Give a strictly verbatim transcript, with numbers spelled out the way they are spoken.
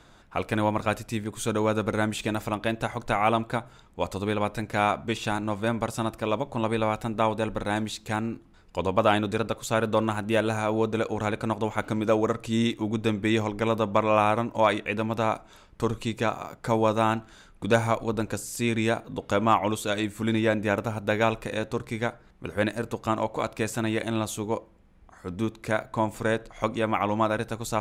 halkani waa marqaati T V ku soo dhawaada barnaamijkeena falanqeynta xogta caalamka waa toddoba iyo labaatanka bisha November sanadka laba kun laba iyo labaatan daawadayaal barnaamijkan qodobada aynu diradda ku saari doonaa haddii allaha awood leh uu raali ka noqdo waxaa kamid ah wararkii ugu dambeeyay howlgallada ballaaran oo ay ciidamada Turkiga ka wadaan gudaha wadanka Syria duqeymaha culus ay fulinayaan diyaaradaha dagaalka ee Turkiga madaxweyne Erdogan oo ku adkeysanaya in la sugo xuduudka koonfureed xog iyo macluumaad arrinta ku